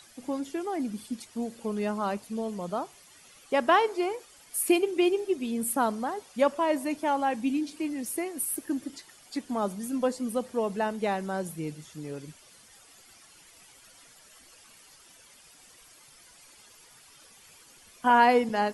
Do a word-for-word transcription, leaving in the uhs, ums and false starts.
konuşuyorum hani bir hiç bu konuya hakim olmadan. Ya bence senin benim gibi insanlar, yapay zekalar bilinçlenirse sıkıntı çık çıkmaz. Bizim başımıza problem gelmez diye düşünüyorum. Aynen.